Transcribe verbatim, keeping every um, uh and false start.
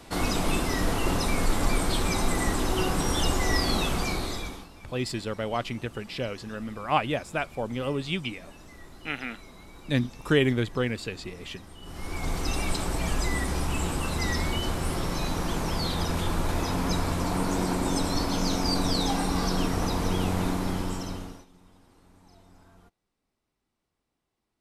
Places or by watching different shows and remember, ah, yes, that formula was Yu-Gi-Oh! Mm-hmm. And creating those brain association.